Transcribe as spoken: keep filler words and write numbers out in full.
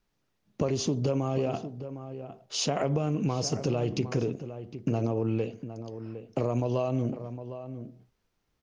പരിശുദ്ധമായ ശഅബാൻ മാസത്തിലായിട്ടിക്കറ് നങ്ങവുള്ളെ റമളാനും റമളാനും